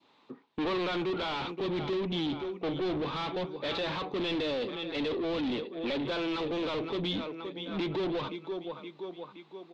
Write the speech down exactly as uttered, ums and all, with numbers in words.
ngol ganduɗa koɓi dowɗi ko goobu haako ete hakkunde nde ende olli leggal nangungal koɓi ɗi goobu